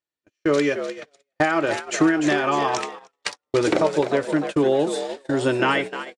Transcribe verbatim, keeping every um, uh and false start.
I'll show you how to trim that off with a couple different tools. There's a knife